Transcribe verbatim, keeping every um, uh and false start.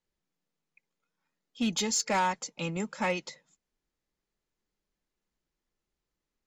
He just got a new kite